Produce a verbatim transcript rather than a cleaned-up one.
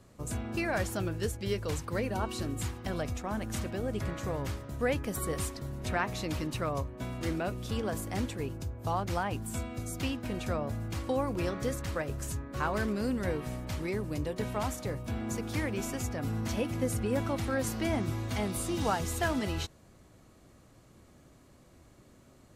Here are some of this vehicle's great options: electronic stability control, brake assist, traction control, remote keyless entry, fog lights, speed control, four-wheel disc brakes, power moonroof, rear window defroster, security system. Take this vehicle for a spin and see why so many